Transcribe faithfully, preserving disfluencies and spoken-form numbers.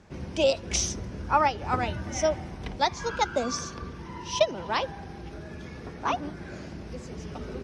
Dicks. All right, all right. So let's look at this Schindler, right? Right? This is